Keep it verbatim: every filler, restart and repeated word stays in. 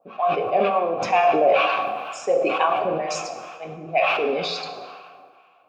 On the emerald tablet, said the alchemist when he had finished,